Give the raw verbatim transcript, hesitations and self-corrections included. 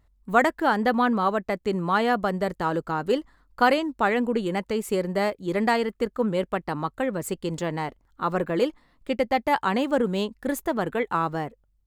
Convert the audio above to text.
வடக்கு அந்தமான் மாவட்டத்தின் மாயாபந்தர் தாலுகாவில் கரேன் பழங்குடி இனத்தைச் சேர்ந்த இரண்டாயிரத்திற்கும் மேற்பட்ட மக்கள் வசிக்கின்றனர், அவர்களில் கிட்டத்தட்ட அனைவருமே கிறிஸ்தவர்கள் ஆவர்.